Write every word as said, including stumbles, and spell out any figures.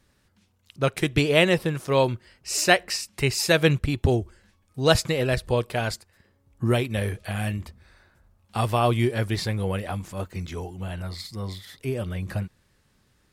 There could be anything from six to seven people listening to this podcast right now, and I value every single one. I'm fucking joking, man. There's there's eight or nine cunt.